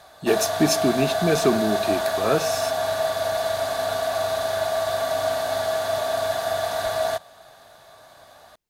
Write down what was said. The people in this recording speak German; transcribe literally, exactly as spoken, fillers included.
Jetzt bist du nicht mehr so mutig, was?